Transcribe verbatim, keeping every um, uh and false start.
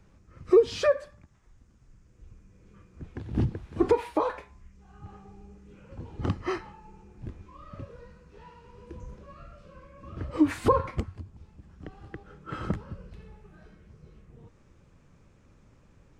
Oh shit! What the fuck? Oh fuck!